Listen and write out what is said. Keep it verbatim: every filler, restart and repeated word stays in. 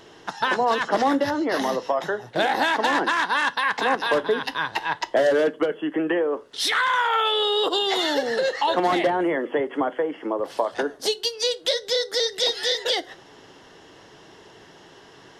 Come on, come on down here, motherfucker. Come on. Come on, pussy. Hey, that's the best you can do. Show! Okay. Come on down here and say it to my face, you motherfucker.